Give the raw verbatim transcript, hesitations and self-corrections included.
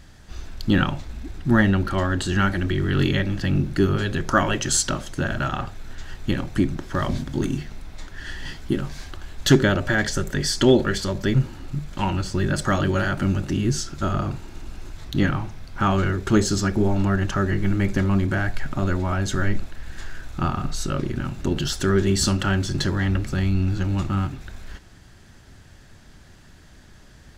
you know, random cards. They're not going to be really anything good. They're probably just stuff that, uh, you know, people probably, you know, took out of packs that they stole or something. Honestly, that's probably what happened with these. Uh, you know, how are places like Walmart and Target going to make their money back otherwise, right? Uh, so, you know, they'll just throw these sometimes into random things and whatnot.